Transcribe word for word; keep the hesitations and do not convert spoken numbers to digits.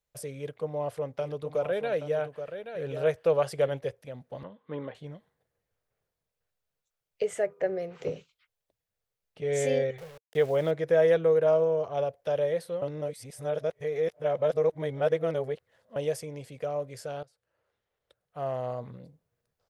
seguir como afrontando tu carrera y ya el resto básicamente es tiempo, ¿no? Me imagino. Exactamente. Qué, sí. Qué bueno que te hayas logrado adaptar a eso. No haya significado quizás um,